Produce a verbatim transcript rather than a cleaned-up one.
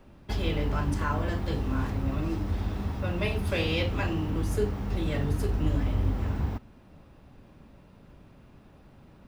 โอเคเลยตอนเช้าเวลาตื่นมาอย่างเงี้ยมันมันไม่เฟรชมันรู้สึกเพลียรู้สึกเหนื่อย